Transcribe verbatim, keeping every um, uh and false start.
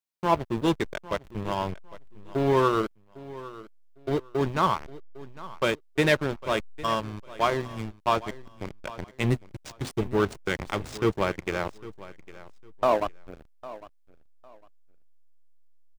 probably will get that question wrong, or or or, or not. But then everyone's like, um, why are you pausing for twenty seconds? And it's, it's just the worst thing. I'm so glad to get out. So glad to get out. Oh.